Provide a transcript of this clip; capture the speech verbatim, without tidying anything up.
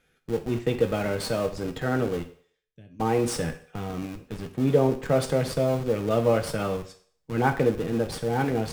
what we think about ourselves internally, that mindset. Um, because if we don't trust ourselves or love ourselves, we're not going to end up surrounding ourselves